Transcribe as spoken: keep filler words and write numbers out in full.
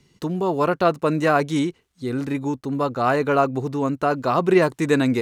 ತುಂಬಾ ಒರಟಾದ್ ಪಂದ್ಯ ಆಗಿ ಎಲ್ರಿಗೂ ತುಂಬಾ ಗಾಯಗಳಾಗ್ಬಹುದು ಅಂತ ಗಾಬ್ರಿ ಆಗ್ತಿದೆ ನಂಗೆ.